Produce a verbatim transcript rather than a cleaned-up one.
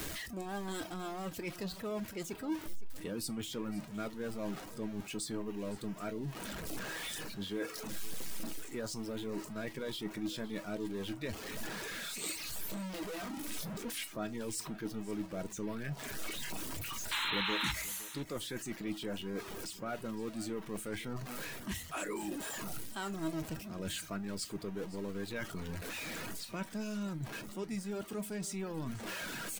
No a pri Kaškovom pretiku? Ja by som ešte len nadviazal k tomu, čo si hovorila o tom Aru, že ja som zažil najkrajšie kričanie Aru, vieš kde? V Španielsku, keď sme boli v Barcelone, lebo tuto všetci kričia, že Spartan, what is your profession? Aru! Áno, áno, tak. Ale v Španielsku to by bolo, vieš ako, že Spartan, what is your profession?